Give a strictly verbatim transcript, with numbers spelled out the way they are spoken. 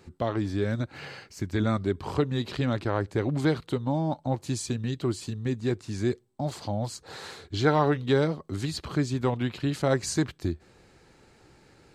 parisienne. C'était l'un des premiers crimes à caractère ouvertement antisémite aussi médiatisé en France. Gérard Unger, vice-président du C R I F, a accepté